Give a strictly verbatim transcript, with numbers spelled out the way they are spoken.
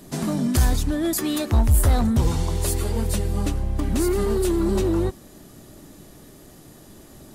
Je me suis renfermée.